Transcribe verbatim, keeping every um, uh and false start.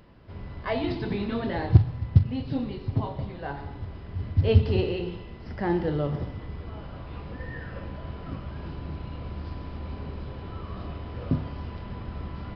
I used to be known as Little Miss Popular, aka Scandalous.